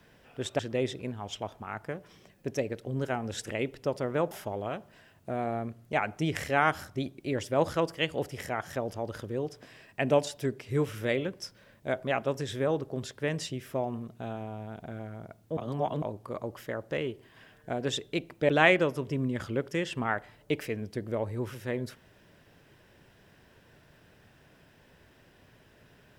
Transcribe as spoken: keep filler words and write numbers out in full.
Dus dat ze deze inhaalslag maken, betekent onderaan de streep dat er wel vallen uh, ja, die graag, die eerst wel geld kregen of die graag geld hadden gewild. En dat is natuurlijk heel vervelend. Uh, maar ja, dat is wel de consequentie van uh, uh, ook, ook Fair Pay. Uh, dus ik ben blij dat het op die manier gelukt is, maar ik vind het natuurlijk wel heel vervelend.